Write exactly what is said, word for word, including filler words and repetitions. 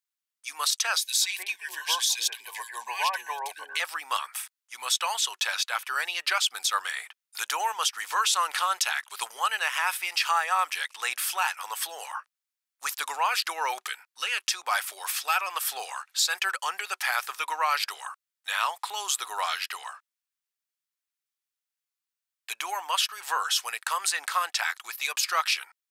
You must test the safety reversal system of your garage door opener every month. You must also test after any adjustments are made. The door must reverse on contact with a one and a half inch high object laid flat on the floor. With the garage door open, lay a two by four flat on the floor, centered under the path of the garage door. Now close the garage door. The door must reverse when it comes in contact with the obstruction.